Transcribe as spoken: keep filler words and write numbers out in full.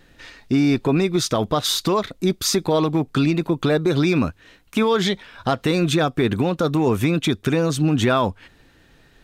E comigo está o pastor e psicólogo clínico Kleber Lima, que hoje atende à pergunta do ouvinte transmundial.